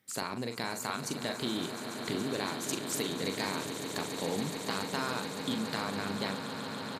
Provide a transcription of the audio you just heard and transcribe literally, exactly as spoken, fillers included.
สามนาฬิกาสามสิบนาทีถึงเวลาสิบสี่นาฬิกากับผมตาต้าอินตานามยัง